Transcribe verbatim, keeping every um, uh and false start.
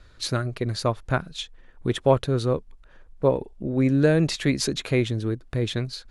sunk in a soft patch, which waters up. But we learn to treat such occasions with patience.